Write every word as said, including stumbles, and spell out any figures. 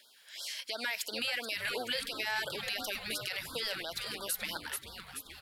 Jag märkte mer och mer hur olika vi är och det har tagit mycket energi med att umgås med henne.